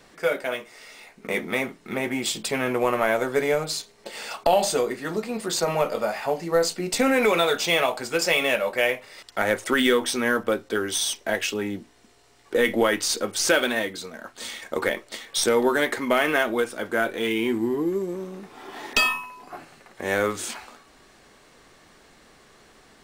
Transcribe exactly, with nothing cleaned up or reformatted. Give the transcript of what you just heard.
Cook, honey. Maybe, maybe, maybe you should tune into one of my other videos. Also, if you're looking for somewhat of a healthy recipe, tune into another channel, because this ain't it, okay? I have three yolks in there, but there's actually egg whites of seven eggs in there. Okay, so we're going to combine that with, I've got a, ooh, I have